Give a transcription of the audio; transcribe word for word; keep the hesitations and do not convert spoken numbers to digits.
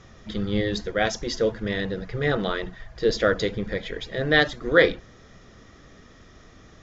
You can use the rasp be still command in the command line to start taking pictures, and that's great.